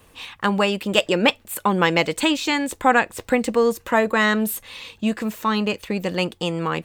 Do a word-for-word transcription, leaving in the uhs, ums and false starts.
and where you can get your mitts on my meditations, products, printables, programs. You can find it through the link in my